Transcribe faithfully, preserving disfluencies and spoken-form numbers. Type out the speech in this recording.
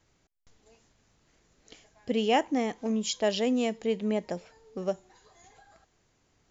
приятное уничтожение предметов в